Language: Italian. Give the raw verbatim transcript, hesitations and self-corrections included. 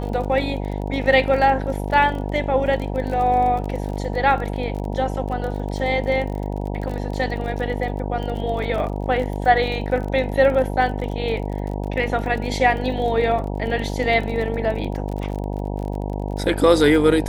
Poi vivere con la costante paura di quello che succederà, perché già so quando succede e come succede, come per esempio quando muoio. Poi sarei col pensiero costante che, che ne so, fra dieci anni muoio e non riuscirei a vivermi la vita. Sai cosa? Io vorrei